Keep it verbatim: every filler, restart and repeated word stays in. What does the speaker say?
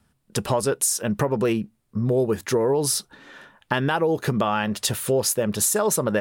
deposits and probably more withdrawals. And that all combined to force them to sell some of their